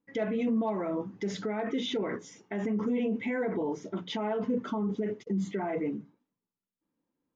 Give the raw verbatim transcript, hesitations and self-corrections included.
W. Morrow described the shorts as including parables of childhood conflict and striving.